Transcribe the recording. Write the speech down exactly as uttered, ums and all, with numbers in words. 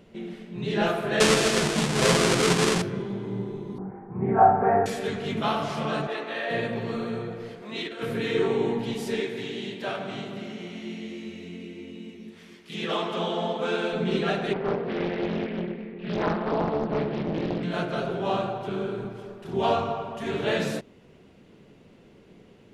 Ni la flèche qui joue, ni la peste qui marche dans la ténèbre, ni le fléau qui s'évite à midi, qu'il en tombe mille à tes côtés, qu'il en tombe mille à ta droite, toi tu restes.